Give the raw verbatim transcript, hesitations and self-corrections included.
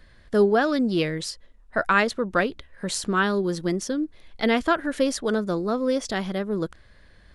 Though well in years, her eyes were bright, her smile was winsome, and I thought her face one of the loveliest I had ever looked.